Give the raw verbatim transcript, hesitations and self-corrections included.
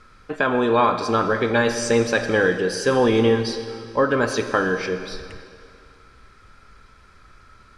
Family law does not recognize same-sex marriage as civil unions or domestic partnerships.